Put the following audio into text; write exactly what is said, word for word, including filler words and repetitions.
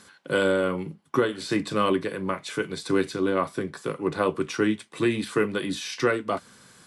Um, great to see Tonali getting match fitness to Italy. I think that would help a treat. Pleased for him that he's straight back